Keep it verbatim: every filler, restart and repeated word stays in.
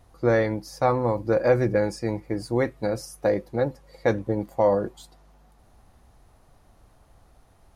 claimed some of the evidence in his witness statement had been forged.